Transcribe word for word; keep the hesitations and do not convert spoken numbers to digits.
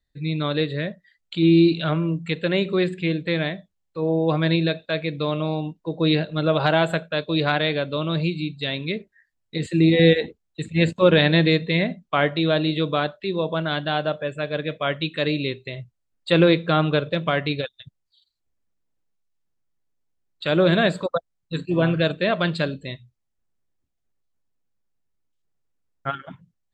इतनी नॉलेज है कि हम कितने ही क्विज खेलते रहें तो हमें नहीं लगता कि दोनों को कोई मतलब हरा सकता है, कोई हारेगा, दोनों ही जीत जाएंगे। इसलिए इसलिए इसको रहने देते हैं। पार्टी वाली जो बात थी वो अपन आधा आधा पैसा करके पार्टी कर ही लेते हैं। चलो एक काम करते हैं, पार्टी करते हैं। चलो है ना, इसको इसको बंद करते हैं, अपन चलते हैं। हाँ।